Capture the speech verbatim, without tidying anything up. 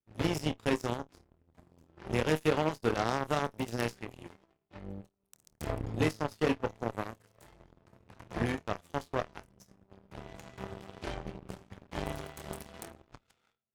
Viz y présente les références de la Harvard Business Review. L'essentiel pour convaincre, lu par François Hatt.